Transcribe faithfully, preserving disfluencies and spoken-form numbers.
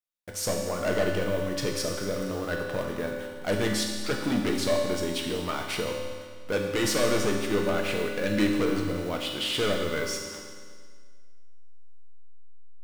at some point. I gotta get all my takes out because I don't know when I can put on again. I think strictly based off of this H B O Max show. That based off of this H B O Max show, N B A players are gonna watch the shit out of this.